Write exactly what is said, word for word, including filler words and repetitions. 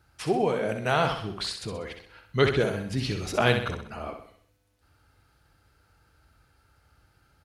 Bevor er Nachwuchs zeugt, möchte er ein sicheres Einkommen haben.